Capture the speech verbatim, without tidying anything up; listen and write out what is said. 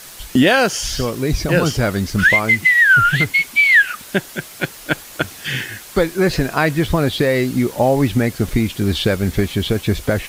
Yes. So at least someone's yes. having some fun. But listen, I just want to say you always make the Feast of the Seven Fish such a special